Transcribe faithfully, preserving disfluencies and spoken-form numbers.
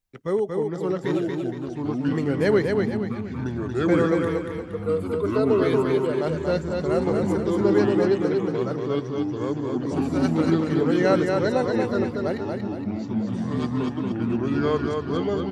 El juego con una sola ficha. Me engañé, güey. Pero lo que te contamos, güey, vas a estar esperando. Entonces no había no había que yo no llegaba a la escuela, güey.